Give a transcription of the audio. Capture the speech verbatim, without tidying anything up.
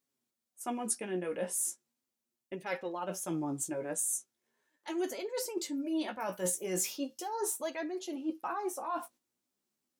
Someone's going to notice. In fact, a lot of someone's notice. And what's interesting to me about this is he does, like I mentioned, he buys off